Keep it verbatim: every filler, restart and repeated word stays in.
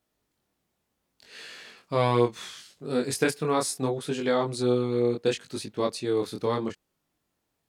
А, ф а, естествено, аз много съжалявам за тежката ситуация в световен мащ